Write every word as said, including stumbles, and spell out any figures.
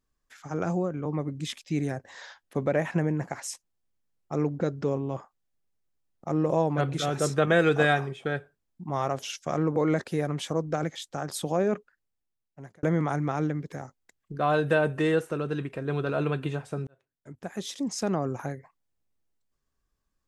على القهوة اللي هو ما بتجيش كتير يعني، فبريحنا منك احسن. قال له بجد والله؟ قال له اه ما طب تجيش ده طب احسن. ده ماله ده يعني؟ مش فاهم. ما اعرفش. فقال له بقول لك ايه، انا مش هرد عليك عشان انت عيل صغير، انا كلامي مع المعلم بتاعك. ده ده قد ايه يا اسطى الواد اللي بيكلمه ده اللي قال له ما تجيش احسن ده؟ بتاع عشرين سنة ولا حاجة.